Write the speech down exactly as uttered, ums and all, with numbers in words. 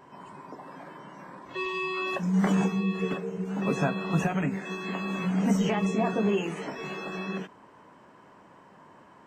What's happening? What's happening? Mister Jackson, you have to leave.